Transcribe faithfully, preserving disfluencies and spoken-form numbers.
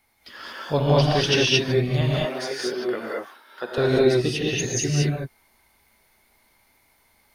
Он может включать применение нескольких языков, которые обеспечивают эффективную